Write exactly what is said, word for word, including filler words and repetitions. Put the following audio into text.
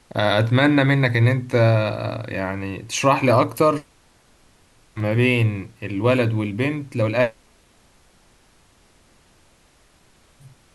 اتمنى منك ان انت يعني تشرح لي اكتر ما بين الولد والبنت لو الأهل.